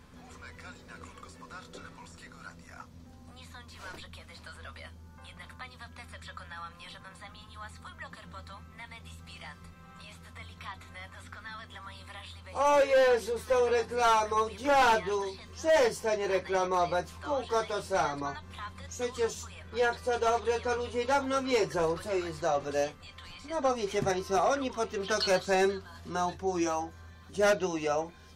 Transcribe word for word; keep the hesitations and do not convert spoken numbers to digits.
Główne gali nagród gospodarczych Polskiego Radia. Nie sądziłam, że kiedyś to zrobię. Jednak pani w aptece przekonała mnie, żebym zamieniła swój bloker potu na Medispirant. Jest delikatne, doskonałe dla mojej wrażliwej... O Jezu, z tą reklamą, dziadu! Przestań reklamować, w kółko to samo. Przecież jak co dobre, to ludzie dawno wiedzą, co jest dobre. No bo wiecie państwo, oni po tym Tok F M małpują, dziadują.